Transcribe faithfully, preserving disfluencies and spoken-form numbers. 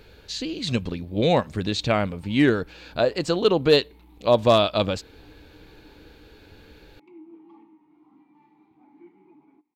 seasonably warm for this time of year. Uh, it's a little bit of a, of a